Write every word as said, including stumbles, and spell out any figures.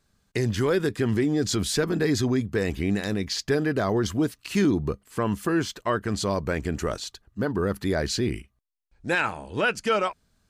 Enjoy the convenience of seven days a week banking and extended hours with Cube from First Arkansas Bank and Trust. Member F D I C. Now, let's go to